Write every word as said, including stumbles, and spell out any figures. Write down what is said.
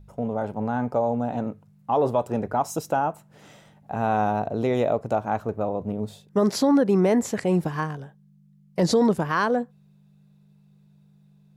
gronden waar ze vandaan komen en alles wat er in de kasten staat, uh, leer je elke dag eigenlijk wel wat nieuws. Want zonder die mensen geen verhalen. En zonder verhalen